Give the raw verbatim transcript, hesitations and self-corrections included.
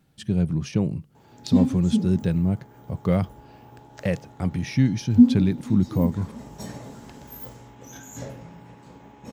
revolution, som har fundet sted i Danmark, og gør, at ambitiøse, talentfulde kokke